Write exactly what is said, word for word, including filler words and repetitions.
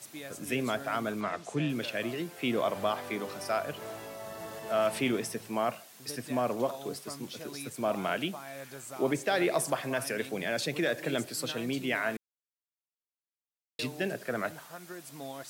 زي ما أتعامل مع كل مشاريعي، في له أرباح، في له خسائر، في له استثمار استثمار وقت واستثمار مالي، وبالتالي أصبح الناس يعرفوني. أنا عشان كده أتكلم في السوشيال ميديا عن جدا أتكلم عن